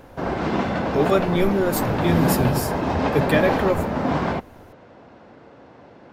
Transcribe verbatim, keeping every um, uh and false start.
Over numerous appearances, the character of